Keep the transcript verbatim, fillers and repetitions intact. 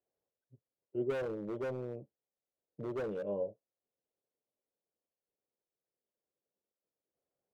물건, 물건, 물건이요.